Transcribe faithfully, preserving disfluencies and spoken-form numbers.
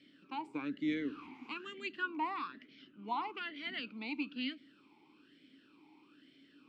Oh, thank you. And when we come back, why that headache may be cancer.